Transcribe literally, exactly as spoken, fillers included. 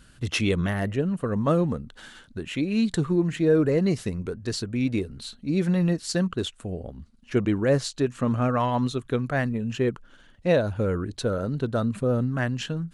Did she imagine for a moment that she, to whom she owed anything but disobedience, even in its simplest form, should be wrested from her arms of companionship ere her return to Dunfern Mansion?